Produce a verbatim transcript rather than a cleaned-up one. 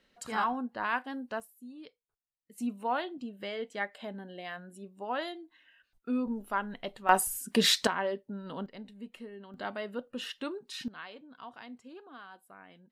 Vertrauen ja. darin, dass sie, sie wollen die Welt ja kennenlernen. Sie wollen irgendwann etwas gestalten und entwickeln und dabei wird bestimmt Schneiden auch ein Thema sein.